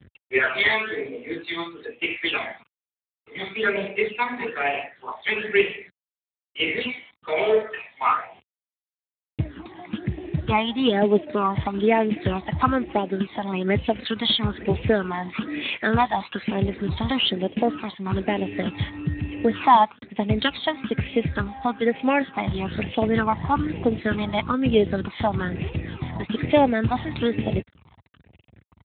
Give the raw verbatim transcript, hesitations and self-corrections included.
reagieren gegen die Lithium- oder Dickfilamenten. Die Filament ist dann für seine Aktionsrichtung. Easy, cold, and smart. The idea was born from the answer of the common problems and limits of traditional fulfillment and led us to find a good solution that both personally benefit. We thought that an injection-stick system would be the smartest idea for solving our problems concerning the only use of the filament. The stick filament was introduced